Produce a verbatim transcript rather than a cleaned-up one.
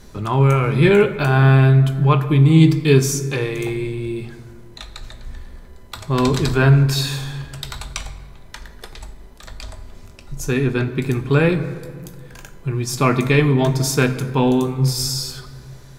So now we are here, and what we need is a well event. Let's say event begin play. When we start the game, we want to set the bones